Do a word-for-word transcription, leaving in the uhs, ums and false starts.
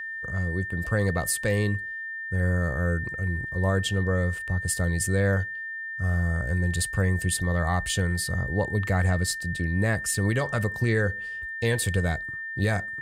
Uh, we've been praying about Spain. There are a, a large number of Pakistanis there. Uh, and then just praying through some other options. Uh, what would God have us to do next? And we don't have a clear answer to that yet.